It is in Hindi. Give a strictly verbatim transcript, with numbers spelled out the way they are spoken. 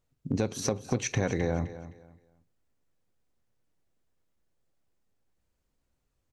जब सब कुछ ठहर गया।